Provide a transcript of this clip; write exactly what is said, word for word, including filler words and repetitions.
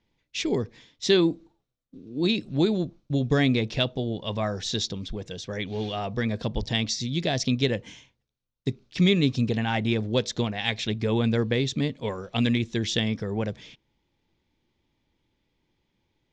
Sure. So we we will we'll bring a couple of our systems with us, right? We'll uh, bring a couple tanks so you guys can get a the community can get an idea of what's going to actually go in their basement or underneath their sink or whatever.